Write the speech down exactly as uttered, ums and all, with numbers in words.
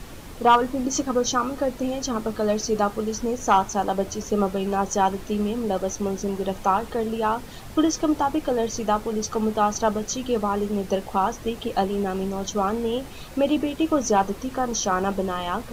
रावलपिंडी से खबर शामिल करते हैं, जहां पर कलर सीधा पुलिस ने सात साल बच्ची से मुबैना ज्यादती में मुलव्वस मुलजिम गिरफ्तार कर लिया। पुलिस के मुताबिक कलर सीधा पुलिस को मुतासरा बच्ची के वालिद ने दरख्वास्त दी कि अली नामी नौजवान ने मेरी बेटी को ज्यादती का निशाना बनाया।